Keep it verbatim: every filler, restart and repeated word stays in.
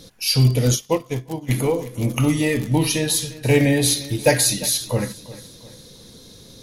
Su transporte público incluye buses, trenes y taxis conectados.